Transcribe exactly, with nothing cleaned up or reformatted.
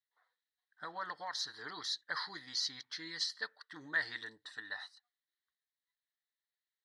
Awal ɣur-s drus, akud-is yečča-as-t akk umahil n tfellaḥt.